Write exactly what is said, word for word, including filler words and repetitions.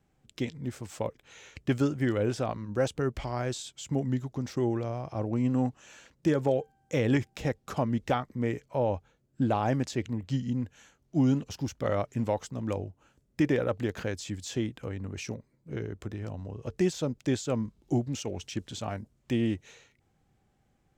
tilgængelig for folk. Det ved vi jo alle sammen. Raspberry Pis, små mikrocontrollere, Arduino, der hvor alle kan komme i gang med at lege med teknologien, uden at skulle spørge en voksen om lov. Det der, der bliver kreativitet og innovation øh, på det her område. Og det som, det som open source chip design, det